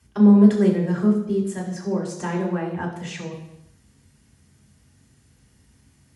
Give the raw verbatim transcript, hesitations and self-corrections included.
A moment later, the hoofbeats of his horse died away up the shore.